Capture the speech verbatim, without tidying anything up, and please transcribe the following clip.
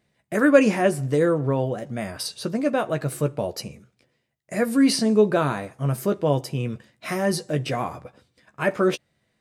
Everybody has their role at Mass. So think about like a football team. Every single guy on a football team has a job. I personally